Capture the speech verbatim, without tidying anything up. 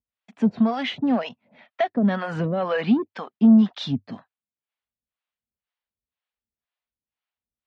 с малышней. Так она называла Риту и Никиту.